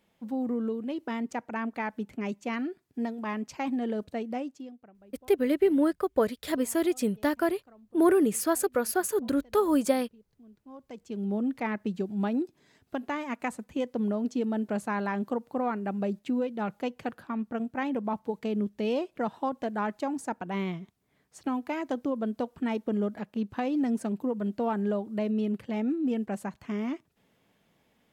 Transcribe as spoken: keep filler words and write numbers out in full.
Vurulu នេះបានចាប់ផ្ដើមកាលពីថ្ងៃច័ន្ទនិងបានឆេះនៅលើផ្ទៃដីជាងeight ଏତେ ବେଳେ ବି ମୁଁ ଏକ ପରୀକ୍ଷା ବିଷୟରେ ଚିନ୍ତା କରେ ମୋର ନିଶ୍ୱାସ ପ୍ରଶ୍ୱାସ ଦ୍ରୁତ ହୋଇଯାଏ តិចជាងមុនកាលពីយប់មិញប៉ុន្តែអាកាសធាតុទំនងជាមិនប្រសើរឡើងគ្រប់គ្រាន់ដើម្បីជួយដល់កិច្ចខិតខំប្រឹងប្រែងរបស់ពួកគេនោះទេរហូតទៅដល់ចុងសប្តាហ៍ស្នងការទទួលបន្ទុកផ្នែកពន្លត់អគ្គិភ័យនិងសង្គ្រោះបន្ទាន់លោក Damien Clem មានប្រសាសន៍ថា